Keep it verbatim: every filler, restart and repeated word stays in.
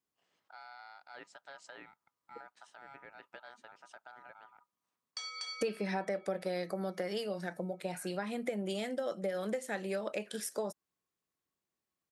Sí, fíjate, porque como te digo, o sea, como que así vas entendiendo de dónde salió X cosa.